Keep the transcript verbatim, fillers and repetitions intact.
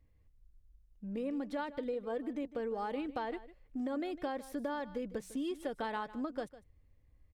में मझाटले वर्ग दे परोआरें पर नमें कर सुधार दे बसीह् सकारात्मक असर